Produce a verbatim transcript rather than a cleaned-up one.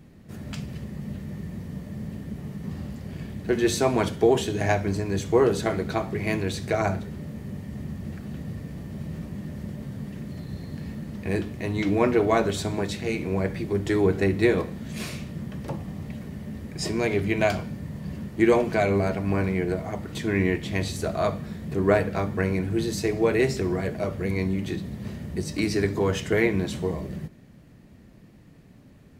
There's just so much bullshit that happens in this world, it's hard to comprehend there's God. And, it, and you wonder why there's so much hate and why people do what they do. It seems like if you're not, you don't got a lot of money or the opportunity or chances to up the right upbringing, who's to say what is the right upbringing? You just, it's easy to go astray in this world.